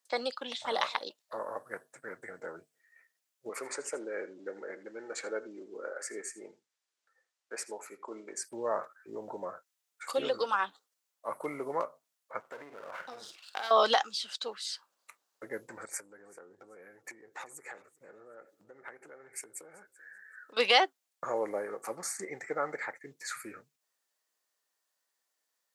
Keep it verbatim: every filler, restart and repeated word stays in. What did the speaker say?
مستنيه كل حلقة اه حقيقي. اه اه بجد بجد جامد أوي. وفي مسلسل ل- لمنى شلبي وآسر ياسين اسمه في كل أسبوع يوم جمعة، شفتيه كل ولا لأ؟ جمعة. اه كل جمعة آه، تقريبا اه حاجة زي كده. اه لا ما شفتوش. بجد المسلسل ده جامد أوي. طبعا يعني انت انت حظك حلو، يعني انا ده من الحاجات اللي انا نفسي انساها. بجد اه والله. فبصي انت كده عندك حاجتين تشوفيهم.